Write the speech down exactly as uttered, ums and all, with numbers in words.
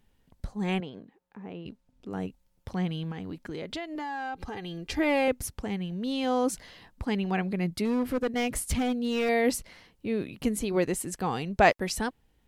planning. I like planning my weekly agenda, planning trips, planning meals, planning what I'm going to do for the next ten years. You, you can see where this is going. But for some,